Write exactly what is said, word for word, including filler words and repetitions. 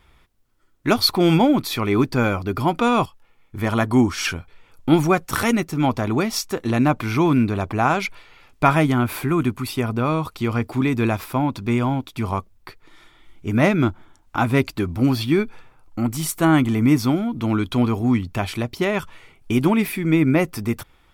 Lorsqu'on monte sur les hauteurs de Grand-Port, vers la gauche, on voit très nettement à l'ouest la nappe jaune de la plage, pareil à un flot de poussière d'or qui aurait coulé de la fente béante du roc. Et même, avec de bons yeux, on distingue les maisons dont le ton de rouille tache la pierre et dont les fumées mettent des